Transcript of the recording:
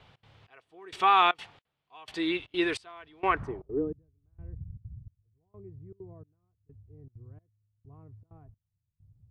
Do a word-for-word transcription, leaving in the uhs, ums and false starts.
at a forty-five off to e either side you want to. It really doesn't matter as long as you are not in direct line of sight.